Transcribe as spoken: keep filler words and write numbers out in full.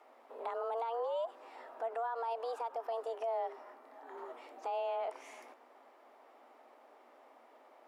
Dan memenangi peluang M Y B satu titik tiga. Saya